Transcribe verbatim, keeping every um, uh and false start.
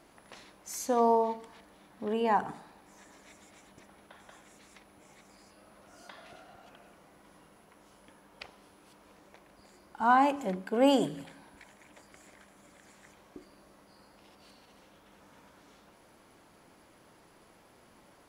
So Ria. I agree.